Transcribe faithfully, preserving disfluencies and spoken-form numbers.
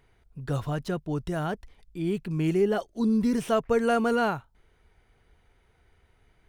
गव्हाच्या पोत्यात एक मेलेला उंदीर सापडला मला.